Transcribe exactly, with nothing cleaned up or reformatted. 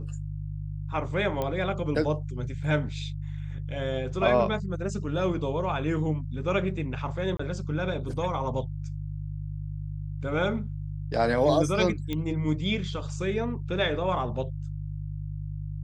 حرفيا ما هو ليه علاقه بالبط ما تفهمش. آه، طلعوا يجروا اه. بقى في المدرسه كلها ويدوروا عليهم، لدرجه ان حرفيا المدرسه كلها بقت بتدور على بط. تمام. يعني هو لدرجه اصلا. ان المدير شخصيا طلع يدور على البط.